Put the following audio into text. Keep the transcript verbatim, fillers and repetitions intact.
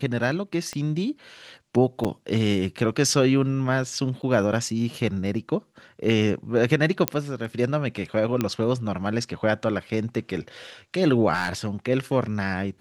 general lo que es indie, poco. Eh, creo que soy un más un jugador así genérico. Eh, genérico, pues refiriéndome que juego los juegos normales que juega toda la gente, que el, que el Warzone, que el Fortnite,